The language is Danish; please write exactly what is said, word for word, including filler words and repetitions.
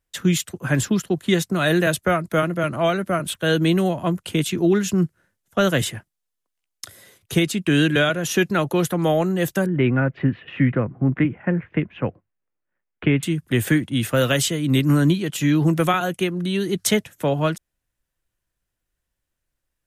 hustru, hans hustru Kirsten og alle deres børn, børnebørn og oldebørn skrevet mindeord om Ketty Olesen, Fredericia. Ketty døde lørdag syttende august om morgenen efter længere tids sygdom. Hun blev halvfems år. Ketty blev født i Fredericia i nitten niogtyve. Hun bevarede gennem livet et tæt forhold